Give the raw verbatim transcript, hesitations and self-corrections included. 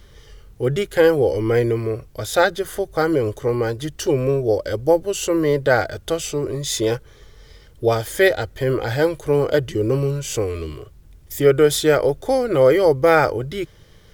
Odi kan wɔ ɔman no mu, Ɔsagyefo Kwame Nkrumah gye too mu wɔ ɛbɔ bosome da a ɛtɔ so nsia wɔ afe apem ahenkron aduonum nson no mu. Theodosia Oko na ɔyɛ ɔba a odi